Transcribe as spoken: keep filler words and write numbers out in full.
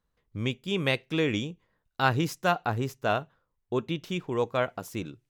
Mickey McCleary Ahista Ahista অতিথি সুৰকাৰ আছিল